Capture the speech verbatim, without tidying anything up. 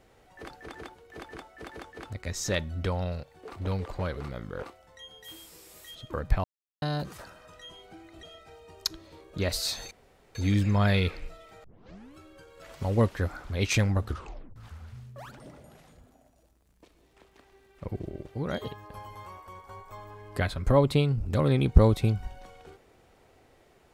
Like I said, don't don't quite remember. So repel that. Yes. Use my my worker, my H M worker. Oh, alright. Got some protein. Don't really need protein.